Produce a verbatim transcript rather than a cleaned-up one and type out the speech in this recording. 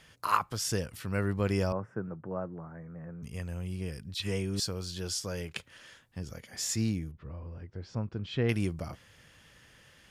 opposite from everybody else in the bloodline. And, you know, you get Jey Uso's just like, he's like, I see you, bro. Like, there's something shady about it.